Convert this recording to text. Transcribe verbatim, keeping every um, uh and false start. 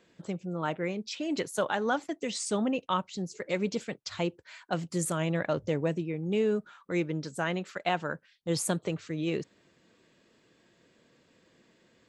something from the library and change it. So I love that there's so many options for every different type of designer out there, whether you're new or you've been designing forever, there's something for you.